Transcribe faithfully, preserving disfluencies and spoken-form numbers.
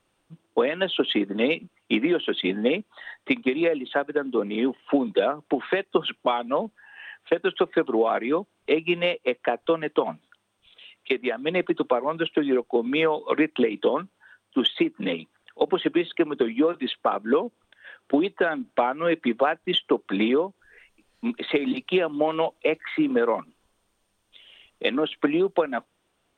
Ο ένας στο Σίδνεϊ, οι δύο στο Σίδνεϊ, την κυρία Ελισάβετ Αντωνίου Φούντα, που φέτος πάνω, φέτος το Φεβρουάριο έγινε εκατό ετών και διαμένει επί του παρόντος στο γυροκομείο Ρίτλεϊτον του Σίδνεϊ. Όπως επίσης και με το γιο της Παύλο, που ήταν πάνω επιβάτης στο πλοίο σε ηλικία μόνο έξι ημερών. Ενός πλοίου που